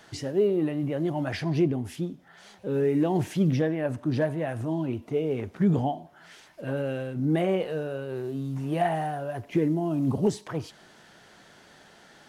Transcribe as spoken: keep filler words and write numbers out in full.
Vous savez, l'année dernière, on m'a changé d'amphi. Euh, l'amphi que j'avais, que j'avais avant était plus grand. Euh, mais euh, il y a actuellement une grosse pression.